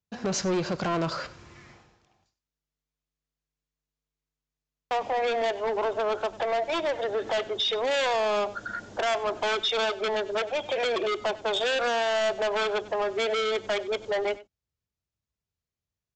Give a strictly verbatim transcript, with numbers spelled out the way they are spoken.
на своїх екранах. Столкновение двух грузовых автомобилей, в результате чего травмы получил один из водителей, и пассажир одного из автомобилей погиб на месте.